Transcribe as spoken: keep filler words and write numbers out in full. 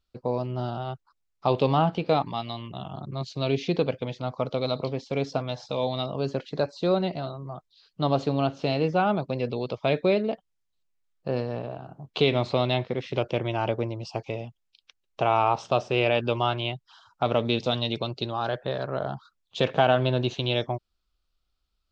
con eh, automatica, ma non, eh, non sono riuscito perché mi sono accorto che la professoressa ha messo una nuova esercitazione e una nuova simulazione d'esame, quindi ho dovuto fare quelle, eh, che non sono neanche riuscito a terminare, quindi mi sa che tra stasera e domani avrò bisogno di continuare per eh, cercare almeno di finire con